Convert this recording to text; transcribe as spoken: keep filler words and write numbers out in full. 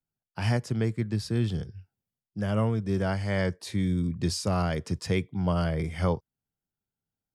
I had to make a decision. Not only did I have to decide to take my health